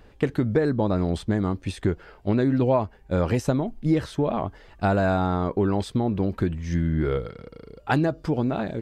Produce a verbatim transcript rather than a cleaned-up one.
quelques belles bandes annonces même, hein, puisque on a eu le droit euh, récemment, hier soir, à la, au lancement donc du euh, Annapurna,